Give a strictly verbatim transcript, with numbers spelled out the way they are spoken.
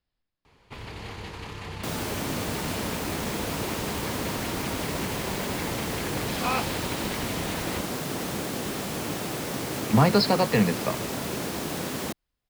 毎年かかってるんですか？